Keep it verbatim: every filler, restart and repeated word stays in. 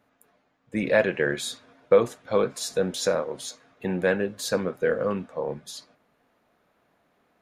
The editors, both poets themselves, invented some of their own poems.